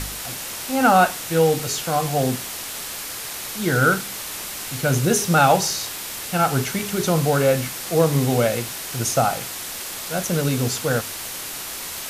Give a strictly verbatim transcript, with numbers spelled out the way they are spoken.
I cannot build a stronghold here because this mouse cannot retreat to its own board edge or move away to the side. So that's an illegal square.